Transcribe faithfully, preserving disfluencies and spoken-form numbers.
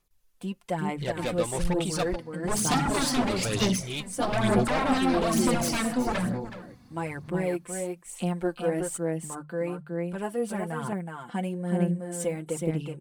Deep dive. Jak wiadomo, foki zapomnieli Meyer-Briggs, Ambergris, Mercury, but others are not. Honeymoon, Serendipity.